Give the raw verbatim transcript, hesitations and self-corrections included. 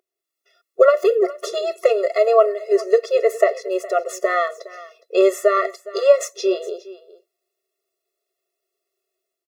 Well, I think the key thing that anyone who's looking at this sector needs to understand is that E S G